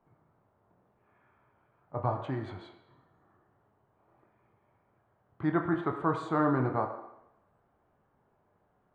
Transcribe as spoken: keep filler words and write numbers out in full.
about Jesus. Peter preached the first sermon about